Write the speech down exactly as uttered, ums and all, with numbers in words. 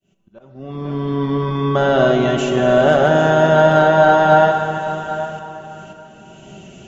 لهم ما يشاء